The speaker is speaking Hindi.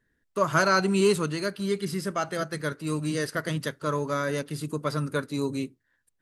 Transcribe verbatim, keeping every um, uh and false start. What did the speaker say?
तो हर आदमी यही सोचेगा कि ये किसी से बातें बातें करती होगी, या इसका कहीं चक्कर होगा, या किसी को पसंद करती होगी।